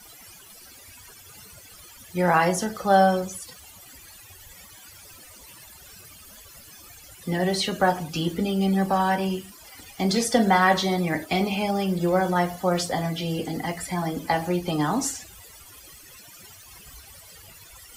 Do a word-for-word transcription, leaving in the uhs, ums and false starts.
Your eyes are closed. Notice your breath deepening in your body, and just imagine you're inhaling your life force energy and exhaling everything else.